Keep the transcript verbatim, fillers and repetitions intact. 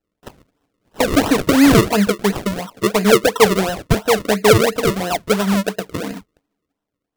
Este sistema es antiquísimo y permite cubrir espacios de vidrio tridimensionalmente pequeños.